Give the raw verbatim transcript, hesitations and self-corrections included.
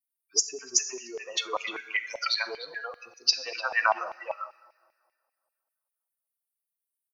beste beste dioak gertatu zen gero, eta dena